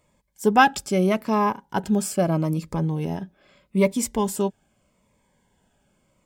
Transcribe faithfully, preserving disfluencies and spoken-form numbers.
Zobaczcie, jaka atmosfera na nich panuje, w jaki sposób